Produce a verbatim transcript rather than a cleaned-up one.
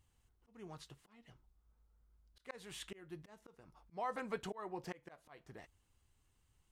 Nobody wants to fight him. These guys are scared to death of him. Marvin Vettori will take that fight today.